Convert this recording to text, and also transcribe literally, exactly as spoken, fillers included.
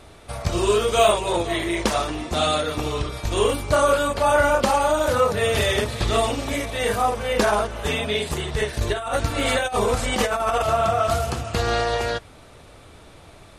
দুর্গমী কান্তার মূল দুস্তর পারাবার হে লঙ্ঘিতে হবে রাত্রি নিশীতে যাত্রীরা হুঁশিয়ার।